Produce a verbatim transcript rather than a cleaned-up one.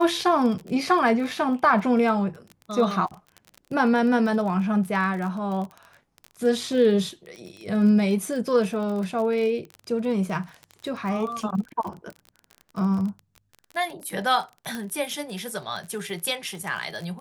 上一上来就上大重量就好，嗯、慢慢慢慢的往上加，然后姿势嗯每一次做的时候稍微纠正一下，就还挺好的。哦、嗯，那你觉得健身你是怎么就是坚持下来的？你会